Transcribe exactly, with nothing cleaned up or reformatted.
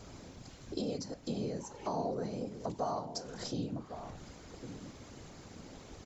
It is always about him.